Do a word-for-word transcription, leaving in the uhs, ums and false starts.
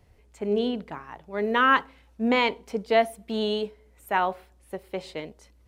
to need God. We're not meant to just be self-sufficient